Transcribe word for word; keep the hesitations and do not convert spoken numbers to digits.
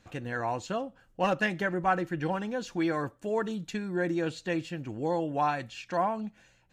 In there also. Want to thank everybody for joining us. We are forty-two radio stations worldwide strong.